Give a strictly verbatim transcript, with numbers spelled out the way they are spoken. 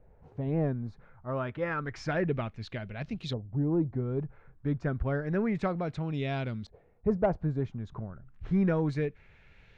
fans are like, yeah, I'm excited about this guy, but I think he's a really good Big Ten player. And then when you talk about Tony Adams, his best position is corner. He knows it.